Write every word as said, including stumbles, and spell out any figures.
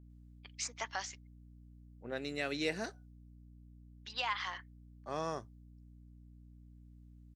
Sí, está fácil. ¿Una niña vieja? Viaja. Ah.